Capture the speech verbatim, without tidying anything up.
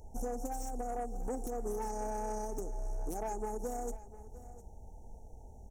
فسأل ربك بعاد إرم ذات